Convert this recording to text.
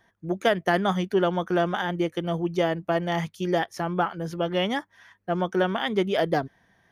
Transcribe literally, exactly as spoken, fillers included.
Bukan tanah itu lama kelamaan dia kena hujan, panas, kilat, sambak dan sebagainya. Lama kelamaan jadi adam.